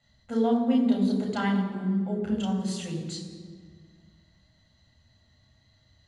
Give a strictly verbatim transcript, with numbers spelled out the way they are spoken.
The long windows of the dining room opened on the street.